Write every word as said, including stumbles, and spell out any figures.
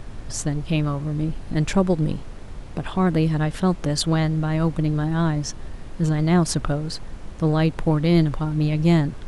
then came over me and troubled me, but hardly had I felt this when, by opening my eyes, as I now suppose, the light poured in upon me again.